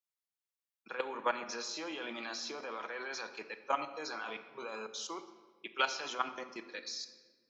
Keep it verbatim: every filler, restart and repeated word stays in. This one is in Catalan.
Reurbanització i eliminació de barreres arquitectòniques en Avinguda del Sud i plaça Joan vint-i-tres.